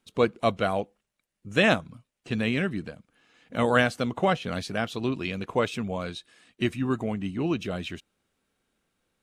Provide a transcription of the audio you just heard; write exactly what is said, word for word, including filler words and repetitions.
but about them. Can they interview them or ask them a question? I said, absolutely. And the question was, if you were going to eulogize yourself,